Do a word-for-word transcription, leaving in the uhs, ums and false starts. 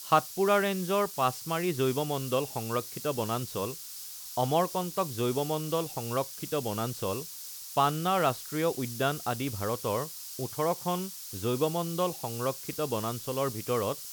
সাতপুৰা ৰেঞ্জৰ পাচমাৰী জৈৱমণ্ডল সংৰক্ষিত বনাঞ্চল, অমৰকন্তক জৈৱমণ্ডল সংৰক্ষিত বনাঞ্চল, পান্না ৰাষ্ট্ৰীয় উদ্যান আদি ভাৰতৰ ওঠৰখন জৈৱমণ্ডল সংৰক্ষিত বনাঞ্চলৰ ভিতৰত